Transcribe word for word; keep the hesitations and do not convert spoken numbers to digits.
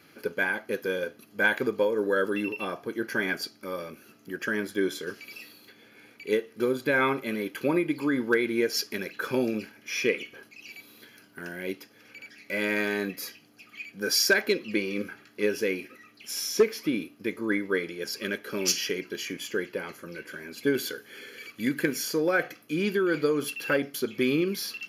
at the back at the back of the boat or wherever you uh, put your trans uh, your transducer. It goes down in a twenty degree radius in a cone shape. All right, and the second beam is a sixty degree radius in a cone shape to shoot straight down from the transducer. You can select either of those types of beams